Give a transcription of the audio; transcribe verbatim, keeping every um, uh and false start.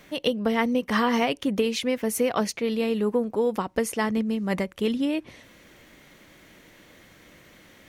एक बयान में कहा है कि देश में फंसे ऑस्ट्रेलियाई लोगों को वापस लाने में मदद के लिए